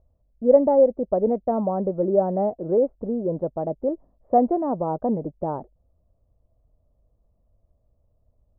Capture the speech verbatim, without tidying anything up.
இரண்டாயிரத்தி பதினெட்டாம் ஆண்டு வெளியான ரேஸ் த்ரீ என்ற படத்தில் சஞ்சனாவாக நடித்தார்.